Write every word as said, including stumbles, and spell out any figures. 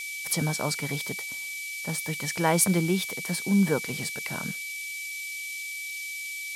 Zimmers ausgerichtet, das durch das gleißende Licht etwas Unwirkliches bekam.